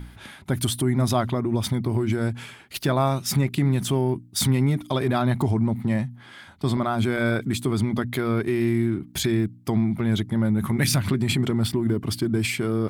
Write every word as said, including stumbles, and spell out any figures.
tak to stojí na základu vlastně toho, že chtěla s někým něco směnit, ale ideálně jako hodnotně. To znamená, že když to vezmu, tak i při tom úplně řekněme jako nejzákladnějším řemeslu, kde prostě jdeš